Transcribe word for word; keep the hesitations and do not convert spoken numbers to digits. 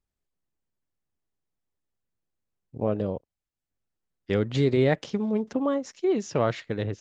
Olha, eu, eu diria que muito mais que isso. Eu acho que ele